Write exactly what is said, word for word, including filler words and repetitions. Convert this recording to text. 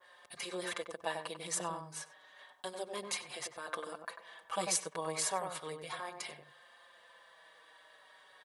and he lifted the bag in his arms, and lamenting his bad luck, placed the boy sorrowfully behind him.